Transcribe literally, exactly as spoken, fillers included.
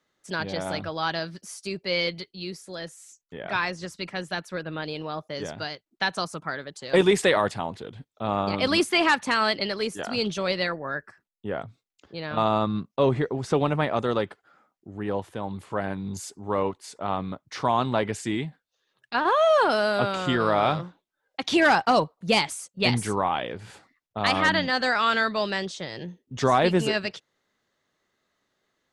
It's not yeah. just like a lot of stupid, useless yeah. guys just because that's where the money and wealth is. Yeah. But that's also part of it too. At least they are talented. Um, yeah, at least they have talent, and at least yeah. we enjoy their work. Yeah. You know. Um. Oh, here. So one of my other like real film friends wrote um, Tron Legacy. Oh. Akira. Akira. Oh, yes. Yes. And Drive. Um, I had another honorable mention. Drive Speaking is. Of Akira,